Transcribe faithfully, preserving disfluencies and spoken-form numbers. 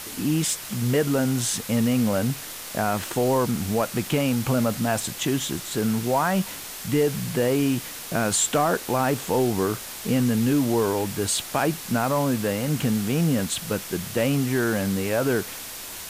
East Midlands in England uh, for what became Plymouth, Massachusetts. And why did they uh, start life over in the New World, despite not only the inconvenience, but the danger and the other